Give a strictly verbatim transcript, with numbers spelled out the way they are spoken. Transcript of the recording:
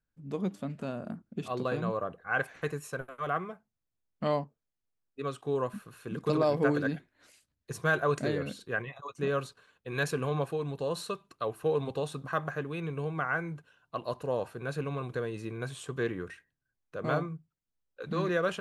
ضغط فانت قشطه، الله فاهم. ينور عليك. عارف حته الثانويه العامه اه. دي مذكوره في في الكتب بيطلعوا بتاعت هو دي. الاكاديميه، اسمها الاوت ايوه. لايرز. يعني ايه اوت لايرز؟ الناس اللي هم فوق المتوسط او فوق المتوسط بحبه حلوين، ان هم عند الاطراف، الناس اللي هم المتميزين، الناس السوبريور. اه. تمام. دول امم. يا باشا